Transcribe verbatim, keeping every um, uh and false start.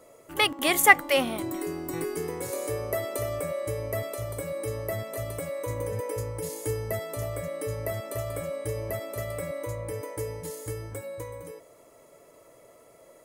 में गिर सकते हैं।